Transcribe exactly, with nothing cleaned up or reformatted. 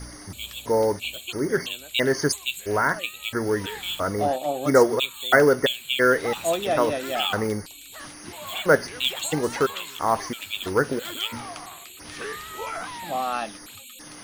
gold leadership, and it's just lack everywhere you I mean, oh, oh, you know, I live down here in oh, yeah, California. Yeah, yeah. I mean, pretty much single church offshoot Rick. Come on.